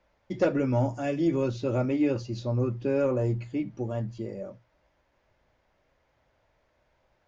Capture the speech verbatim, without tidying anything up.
Inévitablement, un livre sera meilleur si son auteur l'a écrit pour un tiers.